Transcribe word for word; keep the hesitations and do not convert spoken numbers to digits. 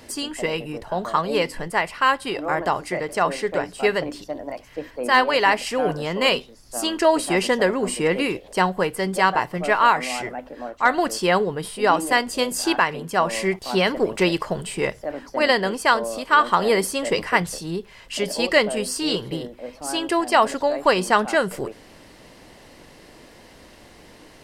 薪水与同行业存在差距而导致的教师短缺问题。在未来十五年内，新州学生的入学率将会增加百分之二十，而目前我们需要三千七百名教师填补这一空缺。为了能向其他行业的薪水看齐，使其更具吸引力，新州教师工会向政府